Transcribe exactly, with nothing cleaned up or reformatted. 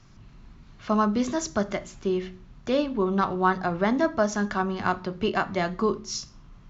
from a business perspective they would not want a random person coming up to pick up their goods